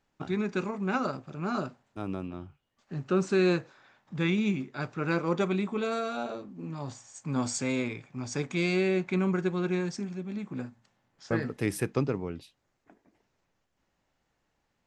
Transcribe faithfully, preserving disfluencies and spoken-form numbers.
no tiene terror nada, para nada. No, no, no. Entonces, de ahí a explorar otra película, no, s- no sé, no sé qué, qué nombre te podría decir de película. No Por ejemplo, sé. te dice Thunderbolts.